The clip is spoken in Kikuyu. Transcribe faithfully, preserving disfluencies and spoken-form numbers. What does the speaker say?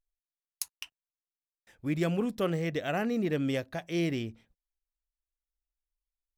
William Ruto nĩ hĩndĩ araninire mĩaka ĩrĩ